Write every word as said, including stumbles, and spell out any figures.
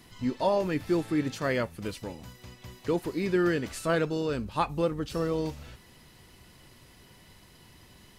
You all may feel free to try out for this role. Go for either an excitable and hot-blooded portrayal,